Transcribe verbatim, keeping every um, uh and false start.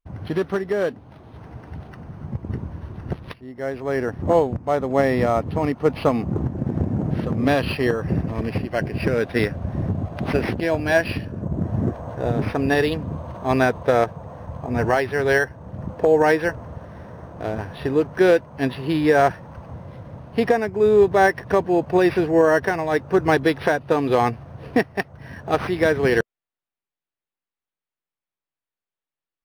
She did pretty good. See you guys later. Oh, by the way, uh, Tony put some some mesh here. Let me see if I can show it to you. It's a scale mesh, uh, some netting on that uh, on that riser there, pole riser. Uh, she looked good, and he uh, he kind of glued back a couple of places where I kind of like put my big fat thumbs on. I'll see you guys later.